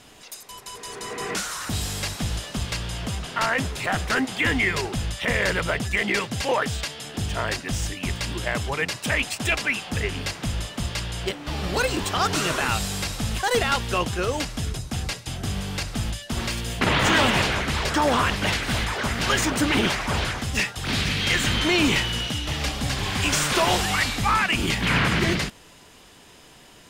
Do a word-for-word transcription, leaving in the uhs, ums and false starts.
I'm Captain Ginyu, head of the Ginyu Force. Time to see if you have what it takes to beat me. Yeah, what are you talking about? Cut it out, Goku. Brilliant. Go on. Listen to me. It's me. He stole my body.